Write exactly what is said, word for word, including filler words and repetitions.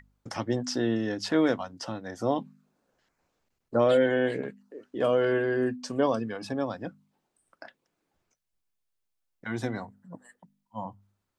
다빈치의 최후의 만찬에서 열 열두 명 아니면 열세 명 아니야? 열세 명. 어.